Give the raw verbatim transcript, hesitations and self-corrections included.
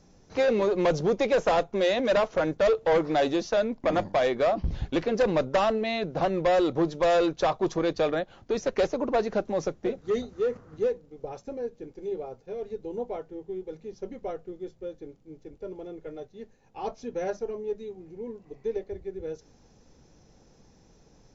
के मजबूती के साथ में मेरा फ्रंटल ऑर्गेनाइजेशन पनप पाएगा। लेकिन जब मतदान में धन बल, भुजबल, चाकू छुरे चल रहे हैं तो इससे कैसे गुटबाजी खत्म हो सकती है? ये ये ये वास्तव में चिंतनीय बात है और ये दोनों पार्टियों को बल्कि सभी पार्टियों को इस पर चिंतन मनन करना चाहिए। आपसी बहस और हम यदि उजरूल मुद्दे लेकर के यदि बहस